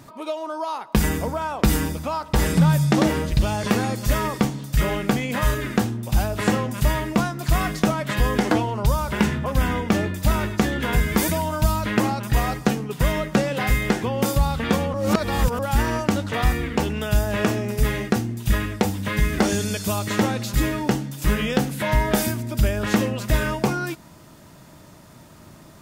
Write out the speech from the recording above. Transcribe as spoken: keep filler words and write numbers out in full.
We're gonna rock around the clock tonight. Put your glad rags on, join me, hun. We'll have some fun when the clock strikes one. We're gonna rock around the clock tonight. We're gonna rock, rock, rock through the broad daylight. We're gonna rock, gonna rock around the clock tonight. When the clock strikes two, three and four, if the band slows down,